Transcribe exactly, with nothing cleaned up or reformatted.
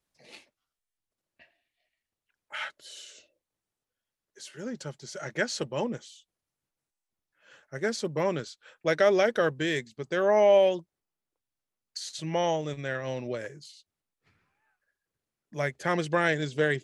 It's really tough to say. I guess Sabonis. I guess Sabonis. Like, I like our bigs, but they're all small in their own ways. Like, Thomas Bryant is very